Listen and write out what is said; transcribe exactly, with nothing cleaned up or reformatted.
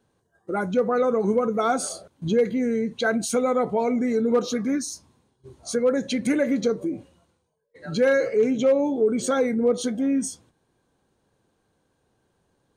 राज्यपाल रघुवर दास जे कि chancellor of all the universities से गोटे चिठी लिखिं जे यही जो ओडिशा यूनिवर्सिटीज